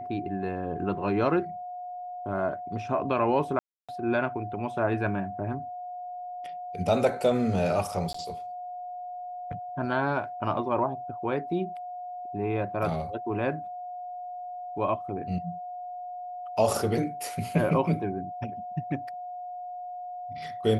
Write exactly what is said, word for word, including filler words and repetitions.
اللي اللي اتغيرت، فمش هقدر اواصل على نفس اللي انا كنت مواصل عليه زمان، فاهم؟ انت عندك كم اخ يا مصطفى؟ انا انا اصغر واحد في اخواتي، اللي هي ثلاث اه. اخوات ولاد واخ بنت. مم. اخ بنت. آه، اخت بنت. كنت